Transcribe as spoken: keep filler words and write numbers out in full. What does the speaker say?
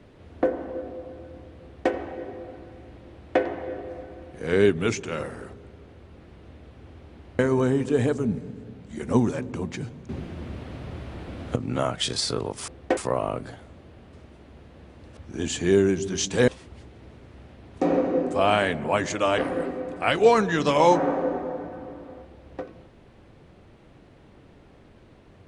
Hey, mister. Stairway to heaven. You know that, don't you? Obnoxious little f frog. This here is the stair. Fine, why should I? I warned you, though.